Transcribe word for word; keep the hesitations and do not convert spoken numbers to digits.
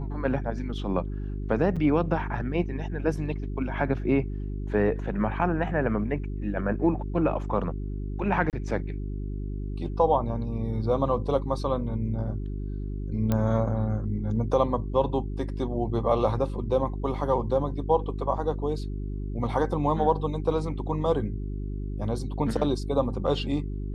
المهمه اللي احنا عايزين نوصل لها. فده بيوضح اهميه ان احنا لازم نكتب كل حاجه في ايه، في في المرحله ان احنا لما بنج... لما نقول كل افكارنا كل حاجه تتسجل. اكيد طبعا، يعني زي ما انا قلت لك مثلا ان ان ان إن انت لما برضه بتكتب وبيبقى الاهداف قدامك وكل حاجه قدامك، دي برضه بتبقى حاجه كويسه. ومن الحاجات المهمه مم. برضه ان انت لازم تكون مرن، يعني لازم تكون مم. سلس كده، ما تبقاش ايه